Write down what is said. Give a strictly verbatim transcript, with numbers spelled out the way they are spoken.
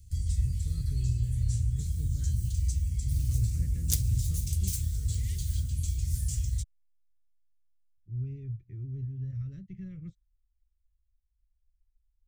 وعلى قد كده الرز